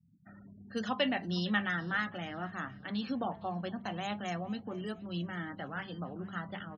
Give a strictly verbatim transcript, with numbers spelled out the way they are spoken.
คือเขาเป็นแบบนี้มานานมากแล้วอะค่ะอันนี้คือบอกกองไปตั้งแต่แรกแล้วว่าไม่ควรเลือกนุ้ยมาแต่ว่าเห็นบอกว่าลูกค้าจะเอา